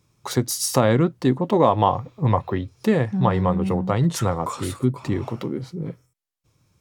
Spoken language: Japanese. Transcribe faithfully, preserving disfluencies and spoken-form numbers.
直接伝えるっていうことがまあうまくいって、まあ、今の状態につながっていくっていうことですね。